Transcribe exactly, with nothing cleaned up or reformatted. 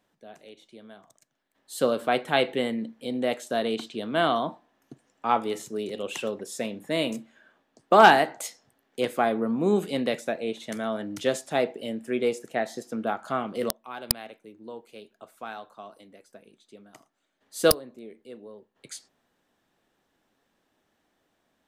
dot H T M L. So if I type in index dot H T M L, obviously it'll show the same thing, but if I remove index dot H T M L and just type in three days to catch system dot com, it'll automatically locate a file called index dot H T M L. So in theory, it will